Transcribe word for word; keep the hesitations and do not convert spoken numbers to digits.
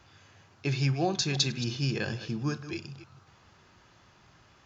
If he wanted to be here, he would be.